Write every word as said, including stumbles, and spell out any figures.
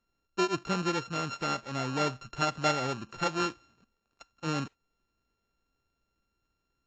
it comes at us nonstop, and I love to talk about it. I love to cover it. And